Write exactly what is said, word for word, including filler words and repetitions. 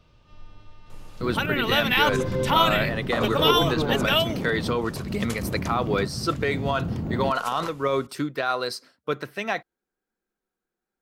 It was pretty damn good. Uh, and again, we're hoping this momentum carries over to the game against the Cowboys. This is a big one. You're going on the road to Dallas. But the thing I